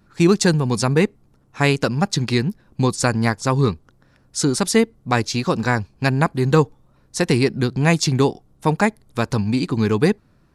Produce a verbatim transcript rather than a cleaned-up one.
Khi bước chân vào một gian bếp hay tận mắt chứng kiến một dàn nhạc giao hưởng, sự sắp xếp bài trí gọn gàng, ngăn nắp đến đâu sẽ thể hiện được ngay trình độ, phong cách và thẩm mỹ của người đầu bếp.